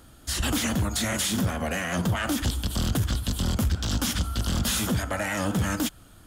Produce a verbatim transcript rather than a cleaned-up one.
She pop it out,